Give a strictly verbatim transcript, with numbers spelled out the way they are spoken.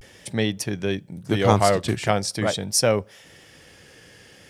made to the, the, the Ohio Constitution. Constitution. Right. So